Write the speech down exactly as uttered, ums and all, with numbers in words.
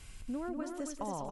Nor was this all.